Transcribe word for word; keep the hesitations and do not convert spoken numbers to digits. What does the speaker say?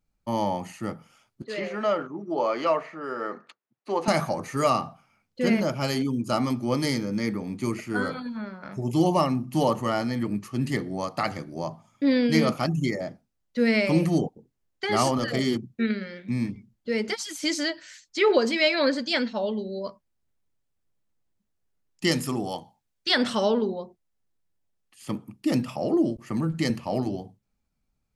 哦，是。其实对。呢，如果要是做菜好吃啊，真对。的还得用咱们国内的那种就是嗯。土作坊做出来那种纯铁锅、大铁锅，那个嗯。含铁丰对。富，但是然后呢，可以嗯，嗯。对，但是其实其实我这边用的是电陶炉。电磁炉。电陶炉。什么电陶炉？什么是电陶炉？